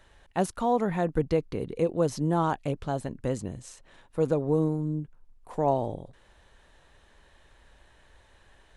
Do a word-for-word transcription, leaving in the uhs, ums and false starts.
As Calder had predicted, it was not a pleasant business, for the wound crawled.